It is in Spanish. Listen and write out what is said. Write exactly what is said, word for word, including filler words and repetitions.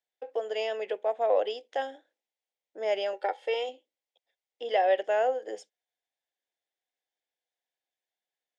Pondría mi ropa favorita, me haría un café y la verdad, des